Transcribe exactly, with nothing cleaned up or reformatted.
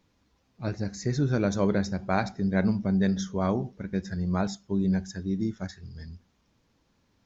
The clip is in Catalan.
Els accessos a les obres de pas tindran un pendent suau perquè els animals puguin accedir-hi fàcilment.